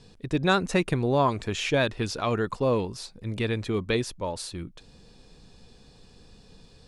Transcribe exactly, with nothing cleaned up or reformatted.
It did not take him long to shed his outer clothes and get into a baseball suit.